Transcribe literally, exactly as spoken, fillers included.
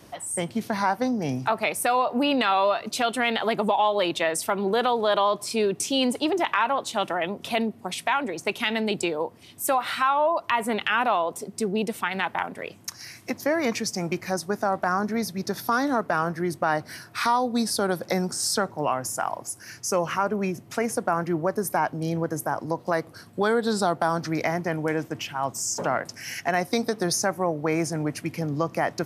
Thank you for having me. Okay, so we know children, like of all ages, from little, little to teens, even to adult children, can push boundaries. They can and they do. So how, as an adult, do we define that boundary? It's very interesting because with our boundaries, we define our boundaries by how we sort of encircle ourselves. So how do we place a boundary? What does that mean? What does that look like? Where does our boundary end and where does the child start? And I think that there's several ways in which we can look at